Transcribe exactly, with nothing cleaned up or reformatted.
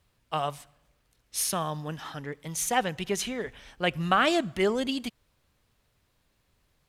of Psalm one hundred seven. Because here, like my ability to